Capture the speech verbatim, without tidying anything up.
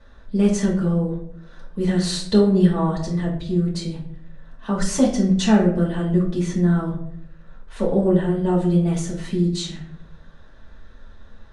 Let her go, with her stony heart and her beauty. How set and terrible her look is now, for all her loveliness of feature.